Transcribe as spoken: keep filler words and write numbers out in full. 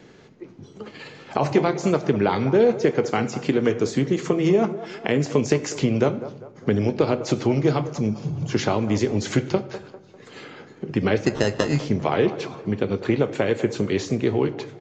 Aufgewachsen auf dem Lande, circa zwanzig Kilometer südlich von hier, eins von sechs Kindern. Meine Mutter hat zu tun gehabt, um zu schauen, wie sie uns füttert. Die meiste Zeit war ich im Wald, mit einer Trillerpfeife zum Essen geholt.